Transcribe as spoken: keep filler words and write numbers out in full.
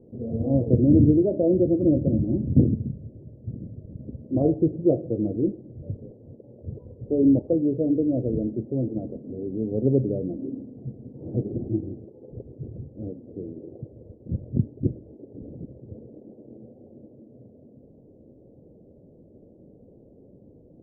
Sir నేను విడిగా time దొరికినప్పుడు వెళ్తాను. నేను మాది ఫిఫ్త్ బ్లాక్ సార్ మాది. సో ఈ మొక్కలు చూసానంటే నాకు అది ఎంత ఇష్టం అంటే నాకు అసలు ఇది వదలబద్ది కాదు నాకు. ఓకే